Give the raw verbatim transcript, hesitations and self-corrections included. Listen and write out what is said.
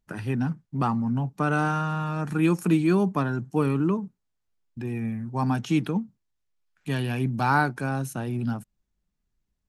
Cartagena. Vámonos para Río Frío, para el pueblo de Guamachito, que allá hay vacas, hay una